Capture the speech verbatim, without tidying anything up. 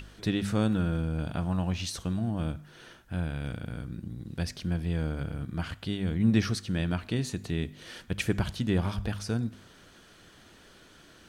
téléphone euh, avant l'enregistrement, euh, euh, bah, ce qui m'avait euh, marqué, une des choses qui m'avait marqué, c'était bah, tu fais partie des rares personnes